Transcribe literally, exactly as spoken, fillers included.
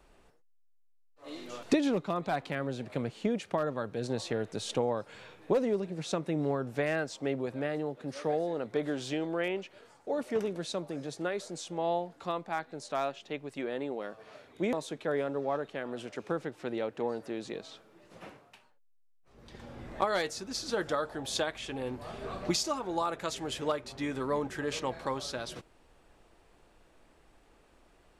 Digital compact cameras have become a huge part of our business here at the store. Whether you're looking for something more advanced, maybe with manual control and a bigger zoom range, or if you're looking for something just nice and small, compact and stylish to take with you anywhere. We also carry underwater cameras which are perfect for the outdoor enthusiast. Alright, so this is our darkroom section, and we still have a lot of customers who like to do their own traditional process.